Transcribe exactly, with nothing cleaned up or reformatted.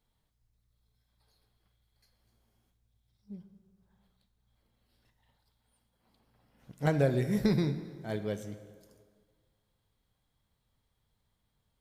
Ándale, algo así.